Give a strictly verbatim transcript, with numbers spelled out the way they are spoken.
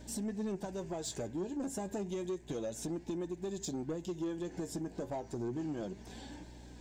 Simidinin tadı başka. Diyorum ya, zaten gevrek diyorlar. Simit demedikleri için belki gevrekle simit de farklıdır, bilmiyorum.